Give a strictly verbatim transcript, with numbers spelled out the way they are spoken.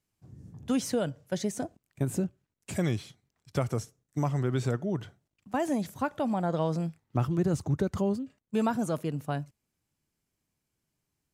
Durchs Hören, verstehst du? Kennst du? Kenn ich. Ich dachte, das machen wir bisher gut. Weiß ich nicht, frag doch mal da draußen. Machen wir das gut da draußen? Wir machen es auf jeden Fall.